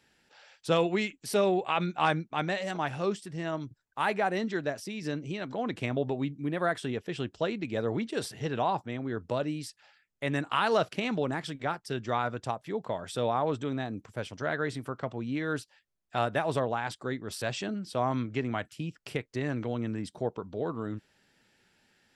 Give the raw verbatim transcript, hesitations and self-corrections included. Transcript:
So we, so I'm, I'm, I met him. I hosted him. I got injured that season. He ended up going to Campbell, but we, we never actually officially played together. We just hit it off, man. We were buddies. And then I left Campbell and actually got to drive a Top Fuel car. So I was doing that in professional drag racing for a couple of years. Uh, that was our last Great Recession. So I'm getting my teeth kicked in going into these corporate boardrooms.